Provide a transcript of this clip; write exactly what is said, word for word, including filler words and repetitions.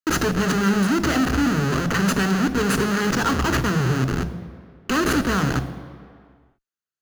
Stück wird eine super Empfehlung und kannst deine Lieblingsinhalte auch aufnehmen. Ganz egal.